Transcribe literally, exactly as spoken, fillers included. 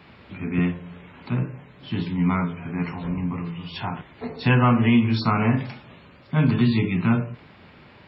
Pepe, just me, my Pepe, from Nimble to Chat. Said I'm reading to Sane, and the Digita.